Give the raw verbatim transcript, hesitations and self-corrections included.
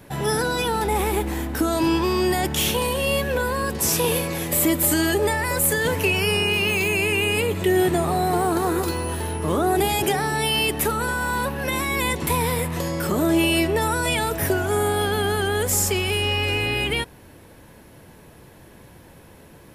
こんな気持ち切なすぎるのお願い止めて恋の抑止力